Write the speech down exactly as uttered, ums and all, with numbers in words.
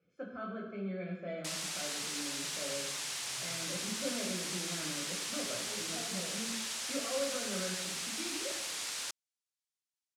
It's a public thing you're going to say, and it's a private thing you're going to say. And if you put it in the D M, it's public. You always run the risk of